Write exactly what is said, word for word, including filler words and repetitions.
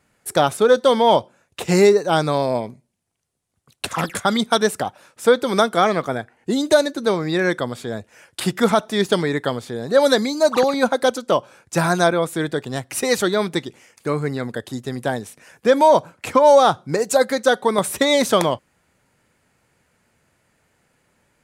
ですか？それとも、けあのか紙派ですか？それともなんかあるのかね？インターネットでも見れるかもしれない。聞く派っていう人もいるかもしれない。でもね、みんなどういう派かちょっとジャーナルをするときね、聖書を読むとき、どういうふうに読むか聞いてみたいんです。でも、今日はめちゃくちゃこの聖書の